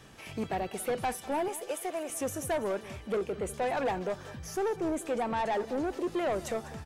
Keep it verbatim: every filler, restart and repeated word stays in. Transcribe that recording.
Y para que sepas cuál es ese delicioso sabor del que te estoy hablando, solo tienes que llamar al uno, ocho ocho ocho,